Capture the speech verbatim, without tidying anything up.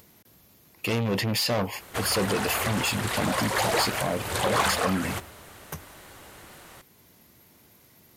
Gaimard himself had said that the French had become declassified products only.